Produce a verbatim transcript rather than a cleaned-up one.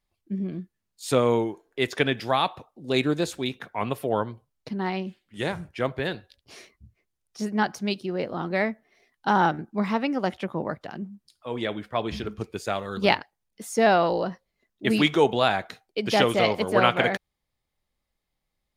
Mm-hmm. So it's going to drop later this week on the forum. Can I? Yeah, jump in. Just not to make you wait longer. Um, we're having electrical work done. Oh, yeah. We probably should have put this out earlier. Yeah. So if we, we go black, the show's it. over. It's we're over. not going to.